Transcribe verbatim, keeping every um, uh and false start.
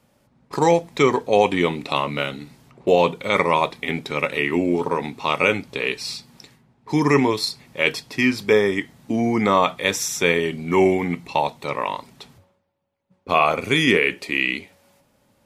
Propter odium tamen, quod erat inter eorum parentes, Purmus et tisbe una esse non poterant. Parieti